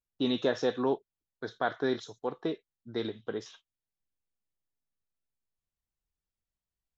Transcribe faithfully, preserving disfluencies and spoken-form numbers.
tiene que hacerlo pues parte del soporte de la empresa.